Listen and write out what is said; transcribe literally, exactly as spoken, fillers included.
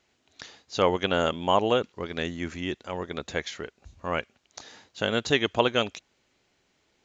So we're going to model it, we're going to U V it, and we're going to texture it. All right. So I'm going to take a polygon